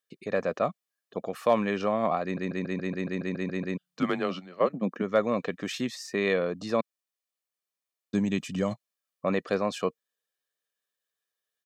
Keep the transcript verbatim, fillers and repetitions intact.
et la data. Donc, on forme les gens à... De manière générale. Donc, le wagon, en quelques chiffres, c'est euh, dix ans, deux mille étudiants. On est présent sur